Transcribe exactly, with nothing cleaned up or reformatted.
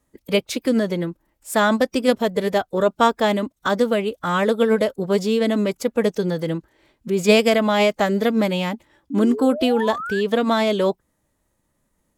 രക്ഷിക്കുന്നതിനും സാമ്പത്തിക ഭദ്രത ഉറപ്പാക്കാനും അതുവഴി ആളുകളുടെ ഉപജീവനം മെച്ചപ്പെടുത്തുന്നതിനും വിജയകരമായ തന്ത്രം മെനയാൻ മുൻകൂട്ടിയുള്ള തീവ്രമായ ലോക്